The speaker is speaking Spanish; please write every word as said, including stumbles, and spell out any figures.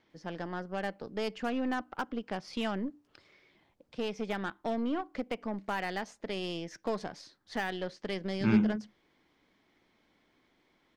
te salga más barato. De hecho, hay una aplicación que se llama Omio que te compara las tres cosas, o sea, los tres medios mm. de transporte.